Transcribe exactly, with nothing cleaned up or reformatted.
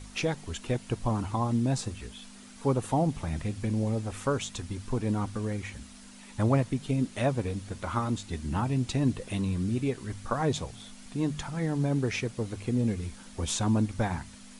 Check was kept upon Hahn messages, for the foam plant had been one of the first to be put in operation, and when it became evident that the Hahns did not intend any immediate reprisals, the entire membership of the community was summoned back,